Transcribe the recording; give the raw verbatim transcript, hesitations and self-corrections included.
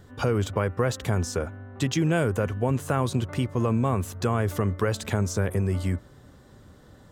posed by breast cancer. Did you know that one thousand people a month die from breast cancer in the U K?